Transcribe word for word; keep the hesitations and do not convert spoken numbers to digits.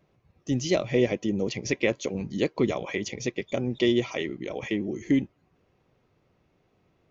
電子遊戲係電腦程式嘅一種，而一個遊戲程式嘅根基係遊戲迴圈